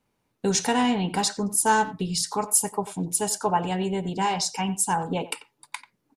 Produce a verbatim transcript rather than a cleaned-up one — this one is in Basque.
Euskararen ikaskuntza bizkortzeko funtsezko baliabide dira eskaintza horiek.